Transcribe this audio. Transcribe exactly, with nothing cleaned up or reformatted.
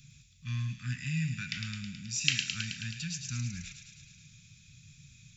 Um, I am, but um, you see, I, I just done with